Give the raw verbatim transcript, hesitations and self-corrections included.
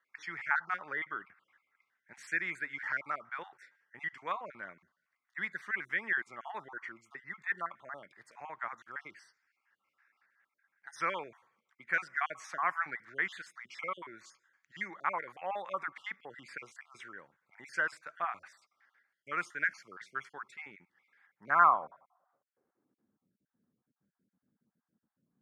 that you have not labored, and cities that you have not built, and you dwell in them. You eat the fruit of vineyards and olive orchards that you did not plant. It's all God's grace. And so, because God sovereignly, graciously chose you out of all other people, he says to Israel, and he says to us, notice the next verse, verse fourteen. Now,